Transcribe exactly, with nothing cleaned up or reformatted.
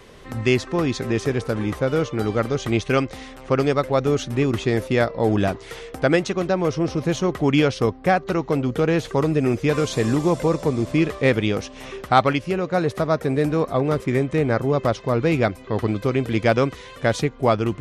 Despois de ser estabilizados no lugar do sinistro, foron evacuados de urxencia ao Oula. Tamén che contamos un suceso curioso. Catro condutores foron denunciados en Lugo por conducir ebrios. A policía local estaba atendendo a un accidente na rúa Pascual Veiga. O condutor implicado case cuadruplicou